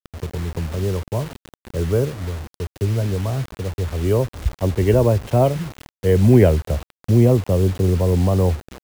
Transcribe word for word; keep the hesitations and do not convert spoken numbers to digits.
con mi compañero Juan, el ver, bueno, pues un año más, gracias a Dios, Antequera va a estar eh, muy alta, muy alta dentro del balonmano